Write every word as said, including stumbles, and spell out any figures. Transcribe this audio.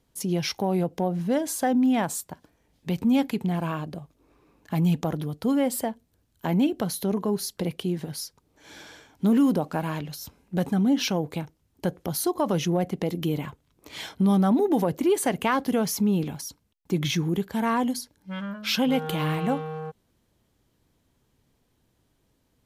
ieškojo po visą miestą, bet niekaip nerado. Anei parduotuvėse, anei pas turgaus prekeivius. Nuliūdo karalius, bet namai šaukia, tad pasuko važiuoti per girią. Nuo namų buvo trys ar keturios mylios. Tik žiūri karalius, šalia kelio